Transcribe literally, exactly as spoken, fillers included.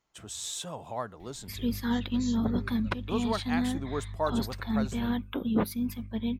which was so hard to listen to. Result in lower competition. Those weren't actually the worst parts of what the president. Compared to using separate